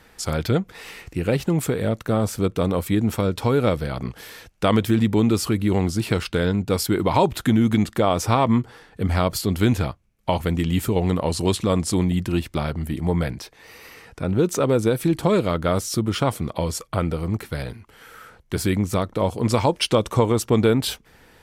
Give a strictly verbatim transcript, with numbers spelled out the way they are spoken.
Seite. Die Rechnung für Erdgas wird dann auf jeden Fall teurer werden. Damit will die Bundesregierung sicherstellen, dass wir überhaupt genügend Gas haben im Herbst und Winter, auch wenn die Lieferungen aus Russland so niedrig bleiben wie im Moment. Dann wird es aber sehr viel teurer, Gas zu beschaffen aus anderen Quellen. Deswegen sagt auch unser Hauptstadtkorrespondent: